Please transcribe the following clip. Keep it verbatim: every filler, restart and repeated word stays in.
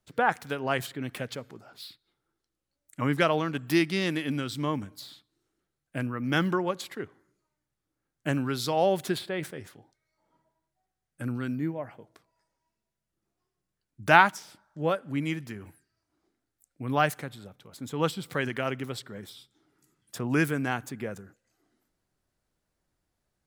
expect that life's going to catch up with us. And we've got to learn to dig in in those moments and remember what's true and resolve to stay faithful and renew our hope. That's what we need to do when life catches up to us. And so let's just pray that God will give us grace to live in that together.